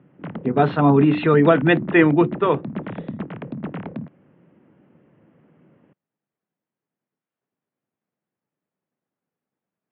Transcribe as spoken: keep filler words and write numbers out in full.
¿Qué pasa, Mauricio? Igualmente, un gusto.